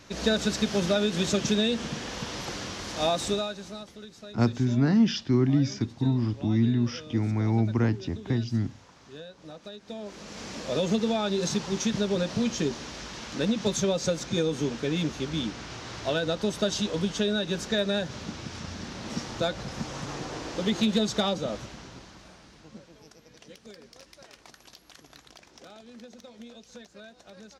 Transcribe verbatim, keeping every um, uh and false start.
Chtěl všechny pozdravit z Vysočiny. А ты знаешь, что Алиса кружит у Илюшки, у моего братья, казни? На toto rozhodování, jestli půjčit nebo nepůjčit, není potřeba selský rozum, který jim chybí, ale na to stačí obyčejné dětské ne. Tak to bych jim chtěl vzkázat. Děkuji. Já vím, že se to umí od třech let a dnes